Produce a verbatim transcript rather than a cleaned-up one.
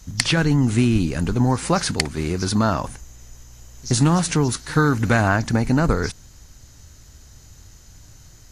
jutting V under the more flexible V of his mouth. His nostrils curved back to make another